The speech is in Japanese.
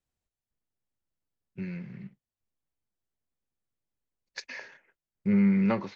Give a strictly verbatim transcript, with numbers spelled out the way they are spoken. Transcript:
うん。うん、なんか